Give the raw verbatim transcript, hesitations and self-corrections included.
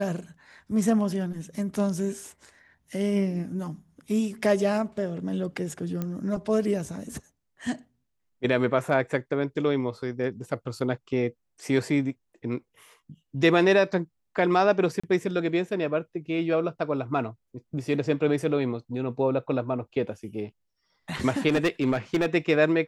mis emociones. Entonces, eh, no. Y callada, peor, me enloquezco. Yo no, no podría, ¿sabes? Mira, me pasa exactamente lo mismo. Soy de, de esas personas que sí o sí, di- en- de manera tran- calmada, pero siempre dicen lo que piensan y aparte que yo hablo hasta con las manos. Mi señora siempre me dice lo mismo. Yo no puedo hablar con las manos quietas, así que imagínate, imagínate quedarme